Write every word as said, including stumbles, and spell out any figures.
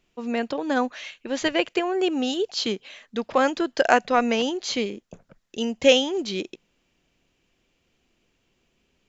movimento ou não. E você vê que tem um limite do quanto t- a tua mente entende.